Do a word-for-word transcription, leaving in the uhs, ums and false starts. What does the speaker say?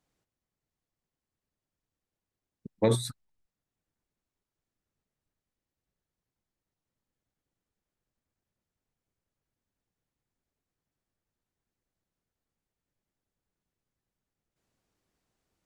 بص،